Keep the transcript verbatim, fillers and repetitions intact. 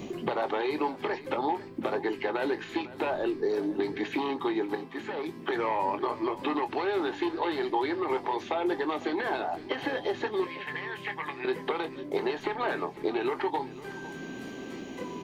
para pedir un préstamo para que el canal exista el, el veinticinco y el veintiséis, pero no, no, tú no puedes decir, oye, el gobierno es responsable que no hace nada. Esa, esa es mi diferencia con los directores en ese plano. En el otro con